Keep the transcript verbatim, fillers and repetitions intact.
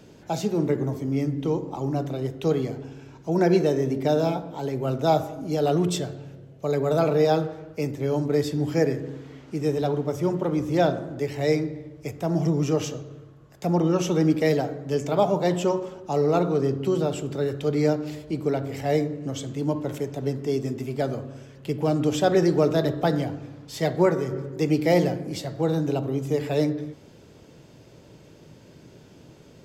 Ha sido un reconocimiento a una trayectoria, a una vida dedicada a la igualdad y a la lucha por la igualdad real entre hombres y mujeres. Y desde la agrupación provincial de Jaén estamos orgullosos, estamos orgullosos de Micaela, del trabajo que ha hecho a lo largo de toda su trayectoria y con la que Jaén nos sentimos perfectamente identificados. Que cuando se hable de igualdad en España se acuerde de Micaela y se acuerden de la provincia de Jaén.